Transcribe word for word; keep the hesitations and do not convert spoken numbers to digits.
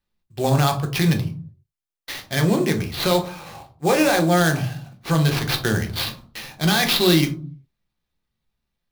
blown opportunity. And it wounded me. So what did I learn from this experience? And I actually